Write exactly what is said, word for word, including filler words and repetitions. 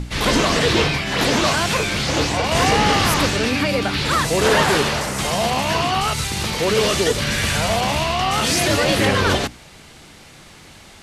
懐に入ればこれはどうだ。これはどうだ。